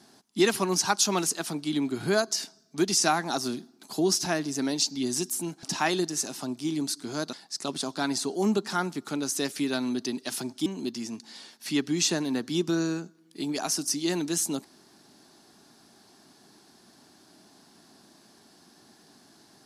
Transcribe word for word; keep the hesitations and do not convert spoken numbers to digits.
Jeder von uns hat schon mal das Evangelium gehört, würde ich sagen, also Großteil dieser Menschen, die hier sitzen, Teile des Evangeliums gehört. Das ist, glaube ich, auch gar nicht so unbekannt. Wir können das sehr viel dann mit den Evangelien, mit diesen vier Büchern in der Bibel irgendwie assoziieren und wissen,